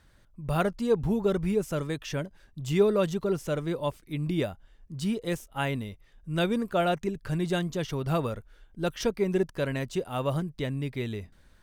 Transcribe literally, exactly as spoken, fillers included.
भारतीय भूगर्भीय सर्वेक्षण जिओलॉजिकल सर्व्हे ऑफ इंडिया जीएसआयने नवीन काळातील खनिजांच्या शोधावर लक्ष केंद्रित करण्याचे आवाहन त्यांनी केले.